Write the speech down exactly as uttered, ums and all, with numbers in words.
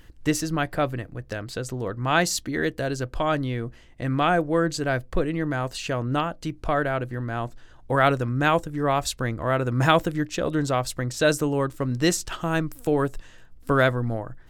This is my covenant with them, says the Lord. My spirit that is upon you, and my words that I've put in your mouth shall not depart out of your mouth, or out of the mouth of your offspring, or out of the mouth of your children's offspring, says the Lord, from this time forth forevermore.